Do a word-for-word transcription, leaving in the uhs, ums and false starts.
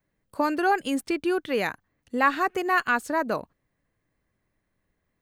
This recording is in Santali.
ᱠᱷᱚᱸᱫᱽᱨᱚᱱ ᱤᱱᱥᱴᱤᱴᱤᱭᱩᱴ ᱨᱮᱭᱟᱜ ᱞᱟᱦᱟ ᱛᱮᱱᱟᱜ ᱟᱥᱲᱟ ᱫᱚ